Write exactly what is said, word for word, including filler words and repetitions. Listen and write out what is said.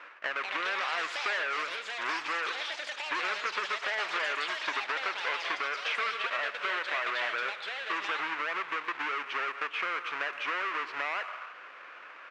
And again I say, reverse. The emphasis of Paul's writing to the book of, or to the church at Philippi, rather, is that he wanted them to be a joyful church, and that joy was not